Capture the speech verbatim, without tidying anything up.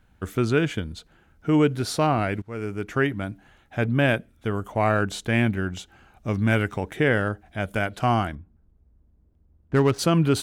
or physicians who would decide whether the treatment had met the required standards of medical care at that time. There was some